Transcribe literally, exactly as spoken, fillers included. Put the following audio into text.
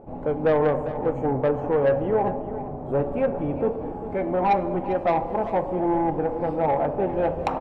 когда у нас очень большой объем затирки, и тут, как бы, может быть, я там в прошлом фильме не рассказал, опять же,